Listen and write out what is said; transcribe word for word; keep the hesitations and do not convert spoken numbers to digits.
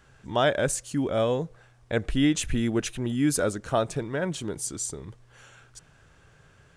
MySQL, and P H P, which can be used as a content management system.